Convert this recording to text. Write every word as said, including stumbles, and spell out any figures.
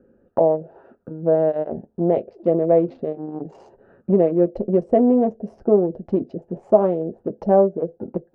of the next generations. You know, you're, t- you're sending us to school to teach us the science that tells us that the